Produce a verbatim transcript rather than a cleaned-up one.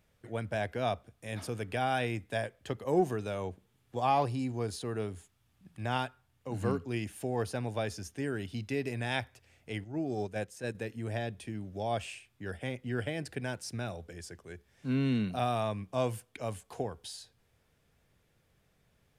It went back up. And so the guy that took over, though, while he was sort of not overtly mm-hmm. for Semmelweis's theory, he did enact a rule that said that you had to wash your hand. Your hands could not smell, basically, mm. um, of of corpse.